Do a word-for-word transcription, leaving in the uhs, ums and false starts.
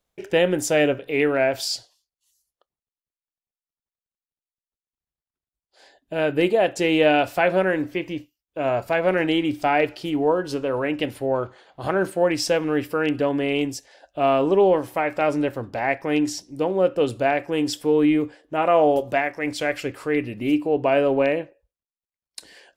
Stick them inside of Ahrefs. Uh, they got a uh, five hundred fifty, uh, five hundred eighty-five keywords that they're ranking for, one hundred forty-seven referring domains, uh, a little over five thousand different backlinks. Don't let those backlinks fool you. Not all backlinks are actually created equal, by the way.